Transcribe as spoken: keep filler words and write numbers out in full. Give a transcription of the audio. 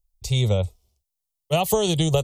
Tiva. Without further ado, let